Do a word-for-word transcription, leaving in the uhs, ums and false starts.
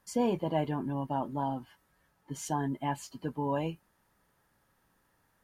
"Say that I don't know about love," the sun asked the boy.